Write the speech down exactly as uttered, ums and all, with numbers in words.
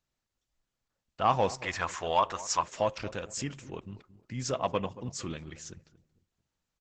Daraus geht hervor, dass zwar Fortschritte erzielt wurden, diese aber noch unzulänglich sind.